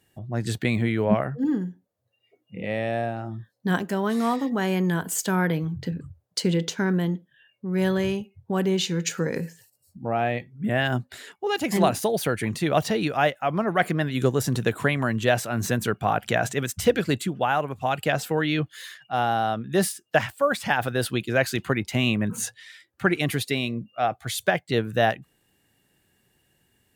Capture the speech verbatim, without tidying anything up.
like just being who you are. Mm-hmm. Yeah. Not going all the way and not starting to to determine really what is your truth. Right. Yeah. Well, that takes and, a lot of soul searching too. I'll tell you, I, I'm going to recommend that you go listen to the Kramer and Jess Uncensored podcast. If it's typically too wild of a podcast for you, um, this, the first half of this week is actually pretty tame. And it's pretty interesting uh, perspective that